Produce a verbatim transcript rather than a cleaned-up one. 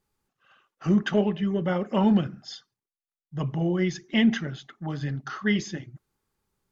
Who told you about omens? The boy's interest was increasing.